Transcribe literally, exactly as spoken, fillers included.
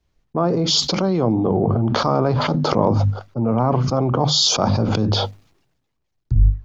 Mae eu straeon nhw yn cael eu hadrodd yn yr ardd arddangosfa hefyd.